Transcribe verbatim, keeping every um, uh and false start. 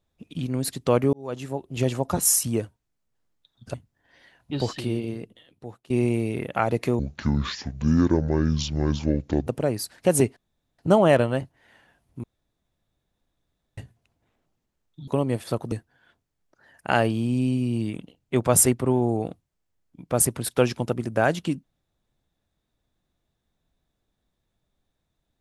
e num escritório advo- de advocacia, sabe? Eu sei. Porque, porque a área que eu O que eu estudei era mais, mais voltado para isso. Quer dizer, não era, né? Economia, fiz faculdade. Aí eu passei pro, passei pro escritório de contabilidade, que